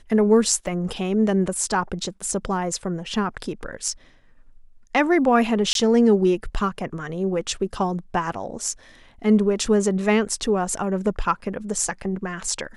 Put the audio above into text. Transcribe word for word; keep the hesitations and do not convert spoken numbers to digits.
and a worse thing came than the stoppage of the supplies from the shopkeepers. Every boy had a shilling a week pocket money, which we called battels, and which was advanced to us out of the pocket of the second master.